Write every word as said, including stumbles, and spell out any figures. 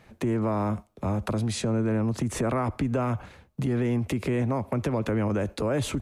permetteva la trasmissione delle notizie rapida di eventi che, no, quante volte abbiamo detto è successo